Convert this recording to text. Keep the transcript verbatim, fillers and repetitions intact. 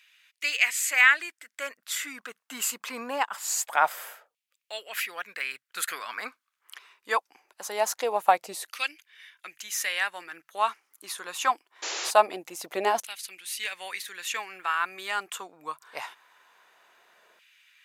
Det er særligt den type disciplinær straf. Over fjorten dage, du skriver om, ikke? Jo, altså jeg skriver faktisk kun om de sager, hvor man bruger isolation som en disciplinær straf, som du siger, hvor isolationen varer mere end to uger. Ja.